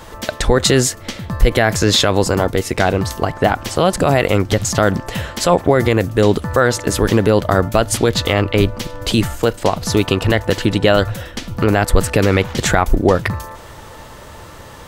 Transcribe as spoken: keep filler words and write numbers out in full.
torches, pickaxes, shovels, and our basic items like that. So let's go ahead and get started. So what we're gonna build first is we're gonna build our bud switch and a T flip-flop so we can connect the two together, and that's what's gonna make the trap work.